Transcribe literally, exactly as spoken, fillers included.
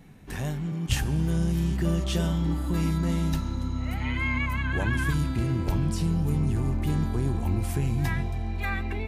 弹出了一个张惠妹，王妃变王靖雯又变回王妃，